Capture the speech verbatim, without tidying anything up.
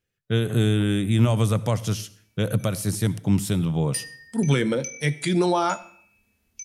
uh, uh, e novas apostas uh, aparecem sempre como sendo boas. O problema é que não há